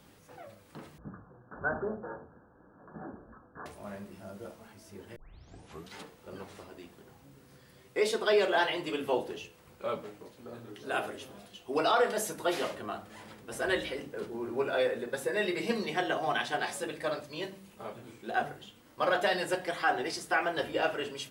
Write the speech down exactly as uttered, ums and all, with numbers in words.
ماشي؟ وانا عندي هذا راح يصير هيك النقطة هذيك منه. ايش تغير الآن عندي بالفولتج؟ الافرج فولتج. هو الار ام اس تغير كمان، بس انا اللي بس انا اللي بيهمني هلا هون عشان احسب الكرنت مين؟ الافرج. مرة ثانية نذكر حالنا ليش استعملنا في افرج مش